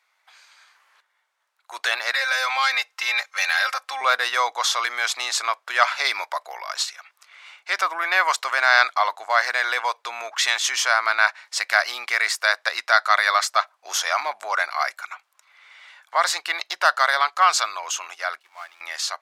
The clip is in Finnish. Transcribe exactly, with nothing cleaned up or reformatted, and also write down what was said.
Kuten edellä jo mainittiin, Venäjältä tulleiden joukossa oli myös niin sanottuja heimopakolaisia. Heitä tuli Neuvosto-Venäjän alkuvaiheiden levottomuuksien sysäämänä sekä Inkeristä että Itä-Karjalasta useamman vuoden aikana. Varsinkin Itä-Karjalan kansannousun jälkimainingeissa